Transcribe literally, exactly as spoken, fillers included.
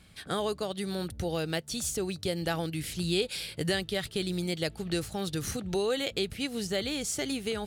Un record du monde pour Mathys ce week-end a rendu Flier. Dunkerque éliminé de la Coupe de France de football. Et puis vous allez saliver en